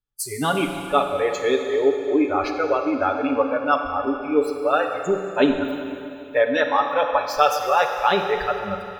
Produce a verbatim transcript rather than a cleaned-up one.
સેનાની ટીકા કરે છે તેઓ કોઈ રાષ્ટ્રવાદી લાગણી વગરના ભાડૂતીઓ સિવાય બીજું કંઈ નથી. તેમને માત્ર પૈસા સિવાય કાંઈ દેખાતું નથી.